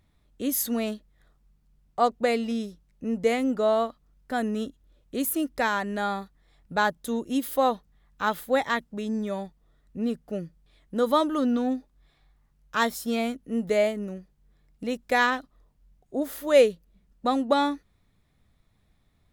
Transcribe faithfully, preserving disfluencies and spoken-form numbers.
Isuen okpeli ndengor kani isinkana batu ifor afue akpinyo nikun novembrunu afien ndenu lika ufue gbongbon